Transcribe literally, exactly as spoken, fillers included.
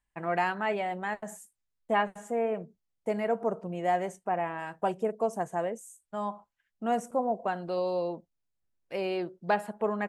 panorama y además te hace tener oportunidades para cualquier cosa, ¿sabes? No, no es como cuando eh, vas a por una